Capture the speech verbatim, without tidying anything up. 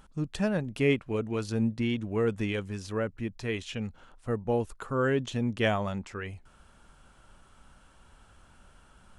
Lieutenant Gatewood was indeed worthy of his reputation for both courage and gallantry.